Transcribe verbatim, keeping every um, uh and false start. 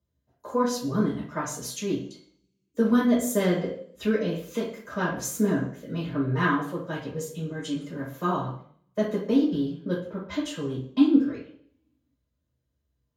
Coarse woman across the street. The one that said, through a thick cloud of smoke that made her mouth look like it was emerging through a fog, that the baby looked perpetually angry.